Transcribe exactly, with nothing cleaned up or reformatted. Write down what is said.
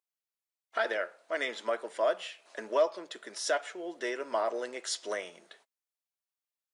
Hi there, my name is Michael Fudge, and welcome to Conceptual Data Modeling Explained.